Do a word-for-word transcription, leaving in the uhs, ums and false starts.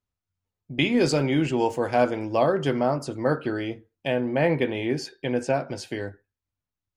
B is unusual for having large amounts of mercury and manganese in its atmosphere.